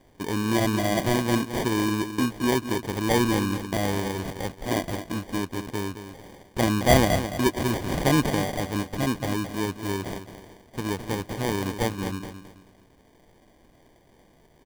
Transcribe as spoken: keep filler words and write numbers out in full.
and then uh, I went to Ethiopia, to the lowlands area of uh, Ethiopia, to Gambela, which was the centre of an attempt made with the authoritarian government